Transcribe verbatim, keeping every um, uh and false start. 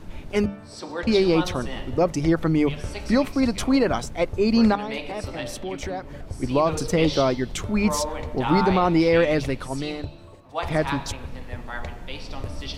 And so we're P A A tournament. We'd love to hear from you. Feel free to tweet at us at eighty-nine F M Sports Wrap. We'd love to take uh, your tweets. We'll read them on the air as they come in. We've had some